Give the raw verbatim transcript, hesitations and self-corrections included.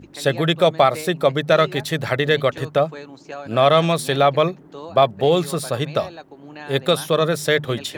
ସେଗୁଡ଼ିକ ପାର୍ସି କବିତାର କିଛି ଧାଡ଼ିରେ ଗଠିତ, ନରମ ସିଲାବଲ୍ ବା ବୋଲ୍ସ ସହିତ ଏକ ସ୍ୱରରେ ସେଟ୍ ହୋଇଛି ।